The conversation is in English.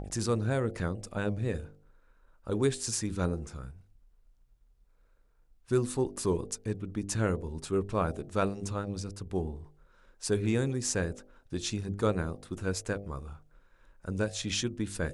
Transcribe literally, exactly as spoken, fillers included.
It is on her account I am here. I wish to see Valentine." Villefort thought it would be terrible to reply that Valentine was at a ball, so he only said that she had gone out with her stepmother, and that she should be fetched.